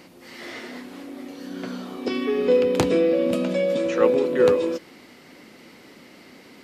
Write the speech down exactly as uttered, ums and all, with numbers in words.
Trouble with girls.